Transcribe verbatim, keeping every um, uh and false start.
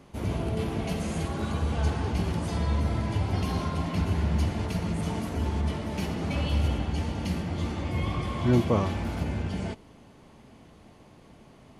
Ayan pa.